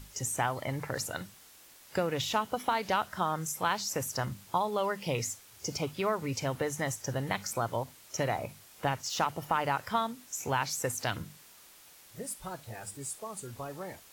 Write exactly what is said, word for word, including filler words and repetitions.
to sell in person. Go to shopify.com slash system, all lowercase, to take your retail business to the next level today. That's shopify.com slash system. This podcast is sponsored by Ramp.